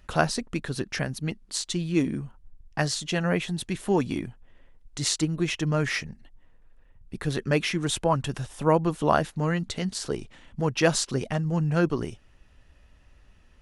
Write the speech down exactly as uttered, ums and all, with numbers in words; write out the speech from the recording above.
Classic because it transmits to you, as to generations before you, distinguished emotion, because it makes you respond to the throb of life more intensely, more justly, and more nobly.